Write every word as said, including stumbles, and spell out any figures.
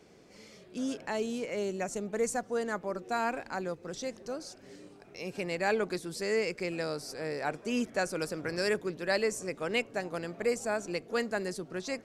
Y ahí eh, las empresas pueden aportar a los proyectos. En general lo que sucede es que los eh, artistas o los emprendedores culturales se conectan con empresas, le cuentan de sus proyectos.